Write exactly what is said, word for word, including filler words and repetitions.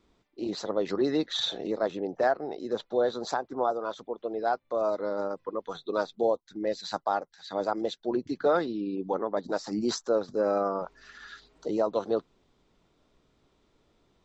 i serveis jurídics i règim intern, i després en Santi m'ha donat l'oportunitat per, per no, pues, donar el vot més a la part, a la vessant més política, i bueno, vaig anar a les llistes de, de el dos mil